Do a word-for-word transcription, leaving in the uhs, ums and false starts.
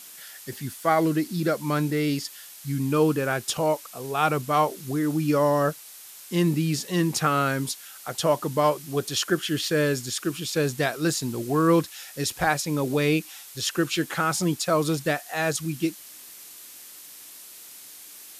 If you follow the Eat Up Mondays, you know that I talk a lot about where we are in these end times. I talk about what the scripture says. The scripture says that, listen, the world is passing away. The scripture constantly tells us that as we get